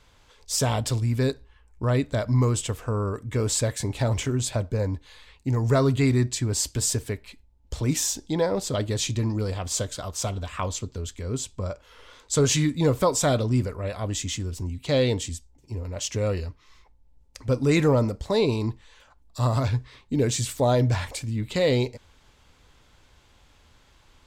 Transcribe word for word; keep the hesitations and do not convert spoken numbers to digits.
sad to leave it, right? That most of her ghost sex encounters had been, you know, relegated to a specific place, you know? So I guess she didn't really have sex outside of the house with those ghosts. But so she, you know, felt sad to leave it, right? Obviously she lives in the U K and she's, you know, in Australia. But later on the plane, uh, you know, she's flying back to the U K.